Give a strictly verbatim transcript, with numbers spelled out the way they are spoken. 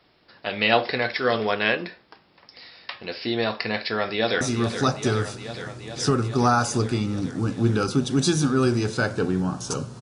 a male connector on one end and a female connector on the other. The reflective sort of glass-looking windows, which which isn't really the effect that we want. So.